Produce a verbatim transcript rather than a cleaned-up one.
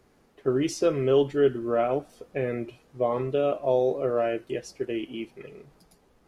Teresa, Mildred, Ralph, and Vonda all arrived yesterday evening.